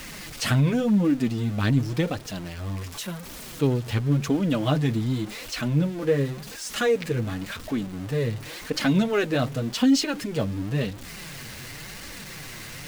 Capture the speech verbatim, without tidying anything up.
장르물들이 많이 우대받잖아요. 그렇죠. 또 대부분 좋은 영화들이 장르물의 스타일들을 많이 갖고 있는데 그 장르물에 대한 어떤 천시 같은 게 없는데